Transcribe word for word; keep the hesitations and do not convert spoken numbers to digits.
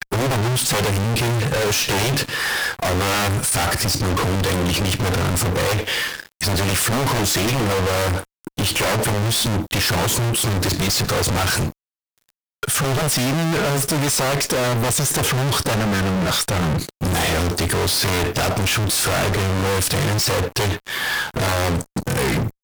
Unbewusstsein dahinter steht, aber Fakt ist, man kommt eigentlich nicht mehr dran vorbei. Ist natürlich Fluch und Segen, aber ich glaube, wir müssen die Chance nutzen und das Beste daraus machen. Fluch und Segen hast du gesagt, was ist der Fluch deiner Meinung nach daran? Naja, die große Datenschutzfrage auf der einen Seite, äh,